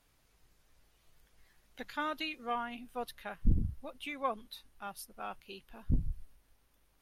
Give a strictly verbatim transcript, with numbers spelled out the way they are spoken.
Bacardi, rye, vodka. What do you want? asked the barkeeper.